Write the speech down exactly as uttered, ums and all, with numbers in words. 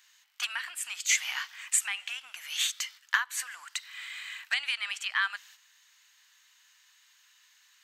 Die machen's nicht schwer. Ist mein Gegengewicht. Absolut. Wenn wir nämlich die arme...